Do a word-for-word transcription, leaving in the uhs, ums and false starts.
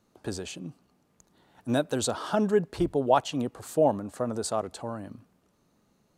position, and that there's a hundred people watching you perform in front of this auditorium.